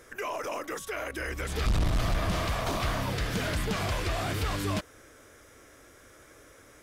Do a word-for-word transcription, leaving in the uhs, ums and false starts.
Not understanding this world, this world I felt so